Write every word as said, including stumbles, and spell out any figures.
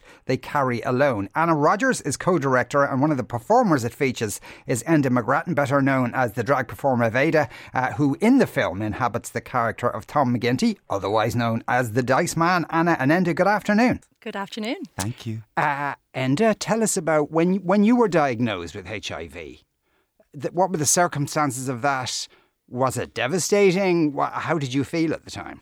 they carry alone. Anna Rogers is co-director, and one of the performers it features is Enda McGrattan, better known as the drag performer Veda, uh, who in the film inhabits the character of Tom McGinty, otherwise known as the Dice Man. Anna and Enda, good afternoon. Good afternoon. Thank you. Uh, Enda, tell us about when, when you were diagnosed with H I V. What were the circumstances of that? Was it devastating? How did you feel at the time?